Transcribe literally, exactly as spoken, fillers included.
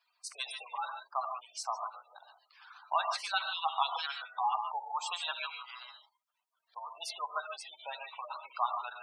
इसके लिए हमारा काफी हिसाब बन गया है। और इसके अलावा अगर आपको क्वेश्चन लगे तो इसके ऊपर इसकी पहले थोड़ा सी काम कर